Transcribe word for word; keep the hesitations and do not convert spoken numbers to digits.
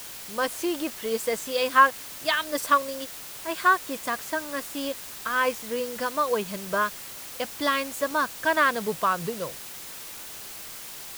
ꯃꯁꯤꯒꯤ ꯐ꯭ꯔꯤꯖ ꯑꯁꯤ ꯑꯩꯍꯥꯛ ꯌꯥꯝꯅ ꯁꯥꯎꯅꯤꯡꯢ! ꯑꯩꯍꯥꯛꯀꯤ ꯆꯥꯛꯁꯪ ꯑꯁꯤ ꯑꯥꯏꯁ ꯔꯤꯡꯛ ꯑꯃ ꯑꯣꯏꯍꯟꯕ ꯑꯦꯄ꯭ꯂꯥꯏꯌꯦꯟꯁ ꯑꯃ ꯀꯅꯥꯅꯕꯨ ꯄꯥꯝꯗꯣꯏꯅꯣ?